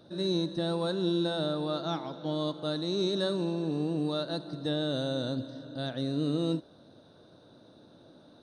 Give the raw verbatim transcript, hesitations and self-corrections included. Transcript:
الذي تولى وأعطى قليلا وأكدى أعند